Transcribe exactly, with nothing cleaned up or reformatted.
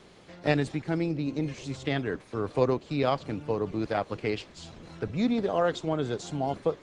and is becoming the industry standard for photo kiosk and photo booth applications. The beauty of the R X one is its small footprint.